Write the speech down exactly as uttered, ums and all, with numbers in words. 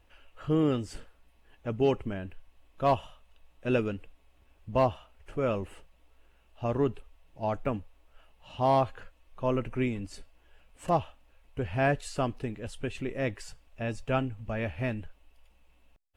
Hans, a boatman. Kah, eleven. Bah, twelve. Harud, autumn. Hak, collard greens. Fah, to hatch something, especially eggs, as done by a hen.